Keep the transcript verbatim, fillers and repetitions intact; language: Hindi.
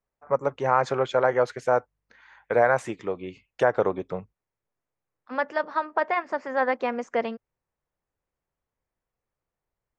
मतलब कि हाँ चलो चला गया, उसके साथ रहना सीख लोगी, क्या करोगी तुम? मतलब हम पता है हम सबसे ज़्यादा क्या मिस करेंगे?